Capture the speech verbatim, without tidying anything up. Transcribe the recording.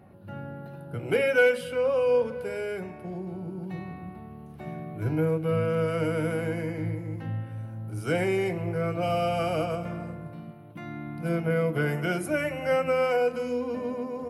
que me deixou o tempo de meu bem desenganar, de meu bem desenganado.